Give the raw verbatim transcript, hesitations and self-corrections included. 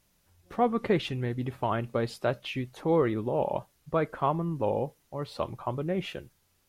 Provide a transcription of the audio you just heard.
Provocation may be defined by statutory law, by common law, or some combination.